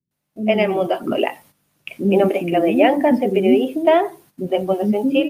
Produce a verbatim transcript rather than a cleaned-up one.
en el mundo escolar. Mi nombre es Claudia Yanca, soy periodista de Fundación Chile